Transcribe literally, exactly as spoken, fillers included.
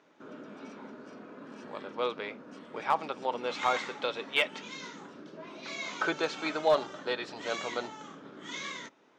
Well, it will be. We haven't had one in this house that does it yet. Could this be the one, ladies and gentlemen?